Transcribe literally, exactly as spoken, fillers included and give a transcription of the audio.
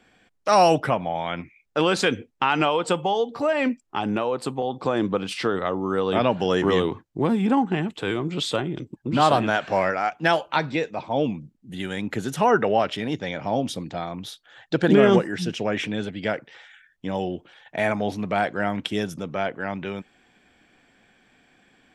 Oh, come on. Listen, I know it's a bold claim. I know it's a bold claim, but it's true. I really, I don't believe really, you. Well, you don't have to. I'm just saying. I'm just Not saying. on that part. I, now, I get the home viewing because it's hard to watch anything at home sometimes, depending yeah. on what your situation is. If you got, you know, animals in the background, kids in the background doing.